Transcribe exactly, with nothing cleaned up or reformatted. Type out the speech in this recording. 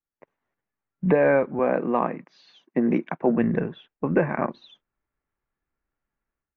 There were lights in the upper windows of the house.